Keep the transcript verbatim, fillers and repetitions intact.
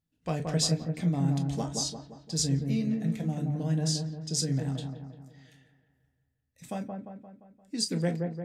by pressing Command plus to zoom in and Command minus to zoom out. If I use the rec